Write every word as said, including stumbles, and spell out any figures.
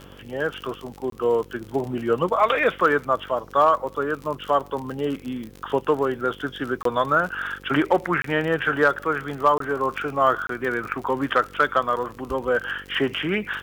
nie, w stosunku do tych dwóch milionów, ale jest to jedna czwarta, o to jedną czwartą mniej i kwotowo inwestycji wykonane, czyli opóźnienie, czyli jak ktoś w Inwałdzie, Roczynach, nie wiem, Szukowicach czeka na rozbudowę sieci,